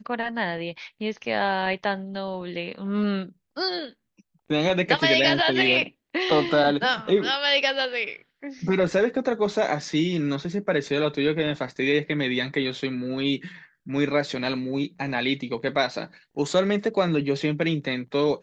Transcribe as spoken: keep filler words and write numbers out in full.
con a nadie. Y es que, ay, tan noble. Mm, mm, Te dan ganas de no me cachetear digas enseguida. así. Total. No, Ey, no me digas así. pero ¿sabes qué otra cosa así? No sé si es parecido a lo tuyo que me fastidia y es que me digan que yo soy muy, muy racional, muy analítico. ¿Qué pasa? Usualmente cuando yo siempre intento